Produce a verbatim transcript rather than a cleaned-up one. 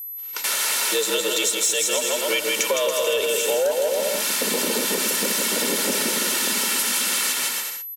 There's another decent signal, reading twelve thirty-four.